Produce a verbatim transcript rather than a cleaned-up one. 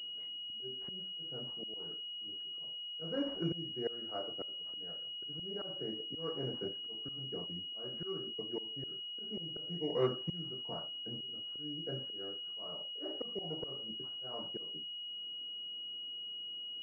the chief defense lawyer for Mister Trump. Now this is a very hypothetical scenario, because in the United States, you are innocent until proven guilty by a jury of your peers. This means that people are accused of crimes and given a free and fair trial. If the former president is found guilty,